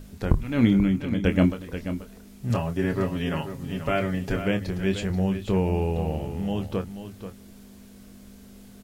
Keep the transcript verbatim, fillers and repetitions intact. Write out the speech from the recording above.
Non è un, un intervento a gamba tesa? No, direi proprio di no. Mi pare un intervento invece molto molto